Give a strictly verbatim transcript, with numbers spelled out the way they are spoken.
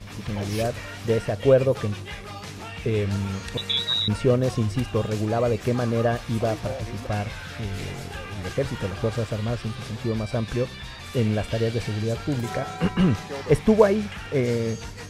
finalidad de ese acuerdo que eh, funciones, insisto, regulaba de qué manera iba a participar eh, el ejército, las Fuerzas Armadas en su sentido más amplio, en las tareas de seguridad pública. Estuvo ahí, eh,